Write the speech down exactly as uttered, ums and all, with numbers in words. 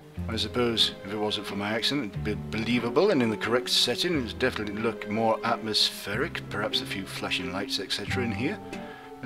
I suppose if it wasn't for my accent, it'd be believable, and in the correct setting, it would definitely look more atmospheric, perhaps a few flashing lights, et cetera in here.